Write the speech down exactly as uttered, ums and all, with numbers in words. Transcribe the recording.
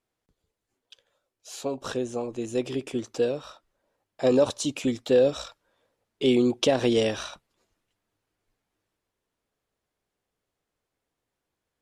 Sont présents des agriculteurs, un horticulteur et une carrière.